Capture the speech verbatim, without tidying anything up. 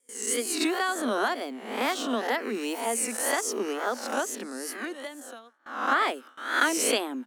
Since two thousand eleven, National Debt Relief has successfully helped customers rid themselves. Hi, I'm Sam.